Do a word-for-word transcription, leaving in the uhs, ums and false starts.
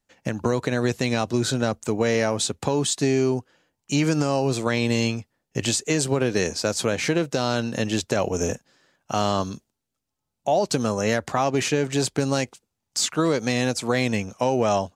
and broken everything up, loosened up the way I was supposed to, even though it was raining. It just is what it is. That's what I should have done and just dealt with it. Um, ultimately, I probably should have just been like, screw it, man. It's raining. Oh, well,